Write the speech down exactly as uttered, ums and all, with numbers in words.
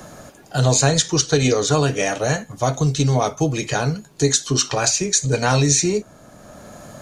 En els anys posteriors a la guerra va continuar publicant textos clàssics d'anàlisi.